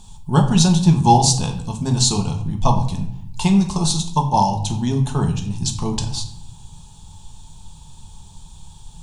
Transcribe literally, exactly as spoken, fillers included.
Representative Volstead of Minnesota, Republican, came the closest of all to real courage in his protest.